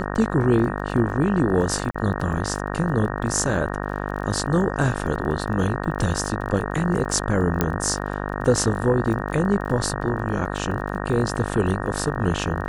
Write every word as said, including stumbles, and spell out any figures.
The degree he really was hypnotized cannot be said, as no effort was made to test it by any experiments, thus avoiding any possible reaction against the feeling of submission.